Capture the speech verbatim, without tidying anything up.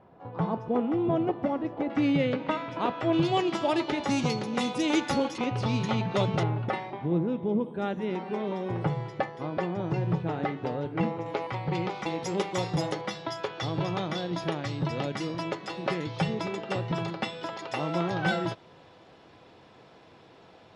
আপন মন পরকে দিয়ে আপন মন পরকে দিয়ে নিজেই ঠকেছি কথা বলবো কারে গো আমার সাই ধরো বেশের কথা আমার সাই ধরো বেশের কথা আমার